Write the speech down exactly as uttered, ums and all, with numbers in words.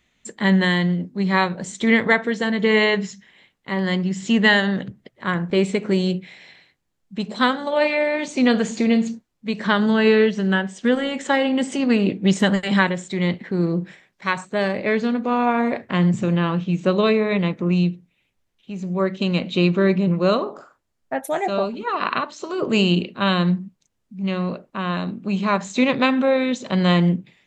and then we have a student representatives, and then you see them um, basically become lawyers. You know, the students become lawyers, and that's really exciting to see. We recently had a student who passed the Arizona bar, and so now he's a lawyer, and I believe he's working at Jayberg and Wilk. That's wonderful. So yeah, absolutely. Um, you know, um, we have student members, and then